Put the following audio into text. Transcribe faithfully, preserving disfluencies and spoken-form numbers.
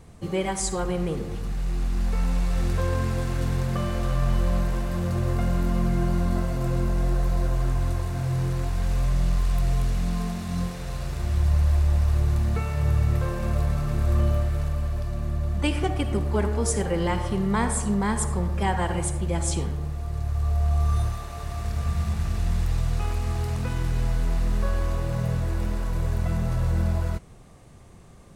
Libera suavemente. Deja que tu cuerpo se relaje más y más con cada respiración.